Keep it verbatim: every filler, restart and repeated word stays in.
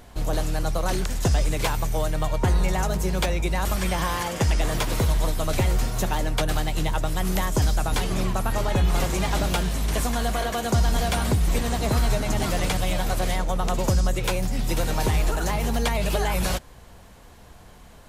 ko lang na natural, tsaka inagapan ko na mautal nilawan sinugal ginapang minahal. Katagalan mo tutunong ko rin tumagal, tsaka alam ko naman na inaabangan na sana tabangan yung papakawalan para dinaabangan. Kasong alabala ba naman ang alabang pinanakihan na galingan ang galingan kaya nakasanayan ko makabuo na madiin. Di ko na malayo na malayo na malayo na malayo na